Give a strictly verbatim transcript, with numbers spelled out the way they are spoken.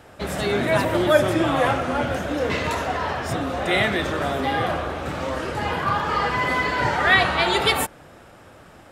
So you guys want to play too? We have some damage around here. All right, and you can.